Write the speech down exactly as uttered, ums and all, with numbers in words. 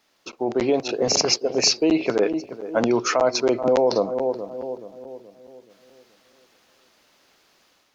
will begin to insistently speak of it, and you'll try to ignore them.